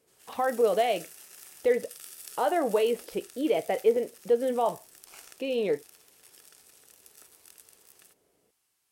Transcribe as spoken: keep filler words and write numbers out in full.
hard-boiled egg, there's other ways to eat it that isn't doesn't involve getting your